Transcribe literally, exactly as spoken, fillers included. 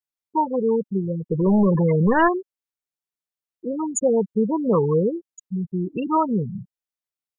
곡으로 들려드린 노래는 이문세의 부른 노을, 자기 일 호님,